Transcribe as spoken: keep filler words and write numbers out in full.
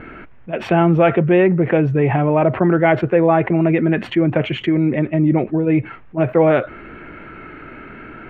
That sounds like a big because they have a lot of perimeter guys that they like and want to get minutes to and touches to, and, and, and you don't really want to throw a